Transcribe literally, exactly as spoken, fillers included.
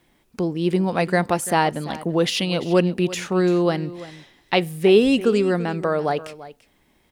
believing what my grandpa said and like wishing it wouldn't be true. And I vaguely remember like